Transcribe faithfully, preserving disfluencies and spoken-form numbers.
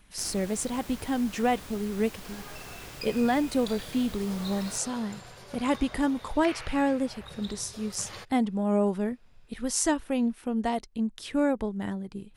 Service it had become dreadfully rickety. It leant over feebly on one side. It had become quite paralytic from disuse, and moreover, it was suffering from that incurable malady